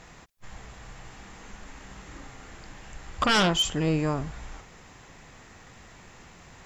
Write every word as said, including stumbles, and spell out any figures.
кашляю